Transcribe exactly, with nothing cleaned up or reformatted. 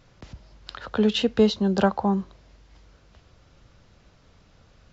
включи песню дракон